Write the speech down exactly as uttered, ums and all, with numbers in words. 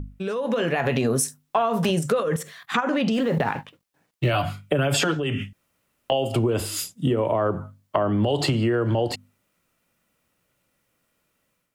global revenues of these goods. How do we deal with that? Yeah, and I've certainly involved with, you know, our our multi-year, multi